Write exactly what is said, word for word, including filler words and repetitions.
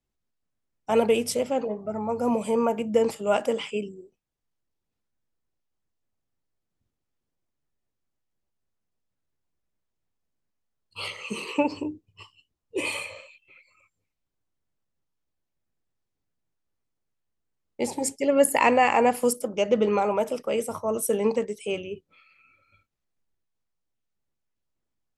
انا بقيت شايفة ان البرمجة مهمة جدا في الوقت الحالي. مش مشكلة، بس انا انا فزت بجد بالمعلومات الكويسة خالص اللي انت اديتها لي.